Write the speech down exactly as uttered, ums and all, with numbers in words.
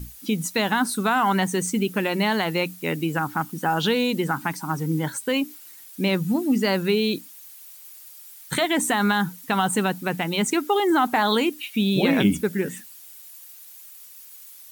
qui est différent. Souvent, on associe des colonels avec des enfants plus âgés, des enfants qui sont à l'université. Mais vous, vous avez très récemment commencé votre, votre famille. Est-ce que vous pourriez nous en parler, puis oui. euh, un petit peu plus?